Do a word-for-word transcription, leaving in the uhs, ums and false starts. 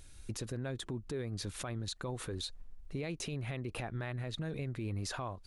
It's of the notable doings of famous golfers. The eighteen handicap man has no envy in his heart.